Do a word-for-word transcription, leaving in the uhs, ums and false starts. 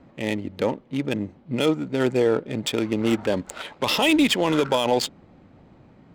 and you don't even know that they're there until you need them. Behind each one of the bottles